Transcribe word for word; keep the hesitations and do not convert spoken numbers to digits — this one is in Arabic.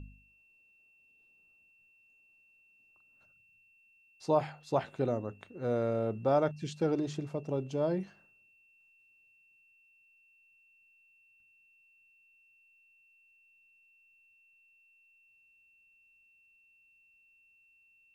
صح صح كلامك. أه بالك تشتغل إشي الفترة الجاي؟